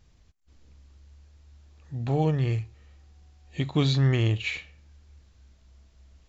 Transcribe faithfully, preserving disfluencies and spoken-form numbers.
бони и кузьмич